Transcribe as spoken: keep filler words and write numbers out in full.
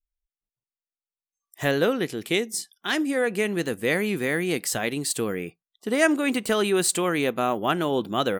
Hello, little kids. I'm here again with a very, very exciting story. Today I'm going to tell you a story about one old mother